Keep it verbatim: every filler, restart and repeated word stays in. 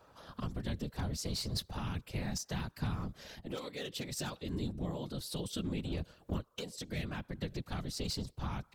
on productive conversations podcast dot com. And don't forget to check us out in the world of social media on Instagram at Productive Conversations Podcast.